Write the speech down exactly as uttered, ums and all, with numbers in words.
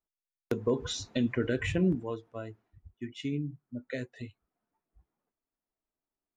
The book's introduction was by Eugene McCarthy.